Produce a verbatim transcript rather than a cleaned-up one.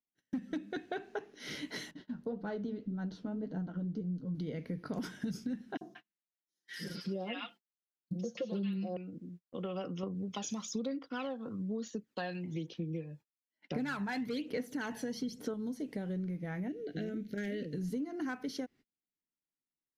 Wobei die manchmal mit anderen Dingen um die Ecke kommen. Ja. ja. Bist du denn, ähm, oder was machst du denn gerade? Wo ist jetzt dein Weg hingegangen? Genau, mein Weg ist tatsächlich zur Musikerin gegangen, mhm. ähm, weil singen habe ich ja